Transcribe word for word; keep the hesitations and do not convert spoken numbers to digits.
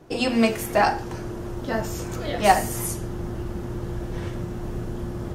You mixed up. Yes. Yes. Yes.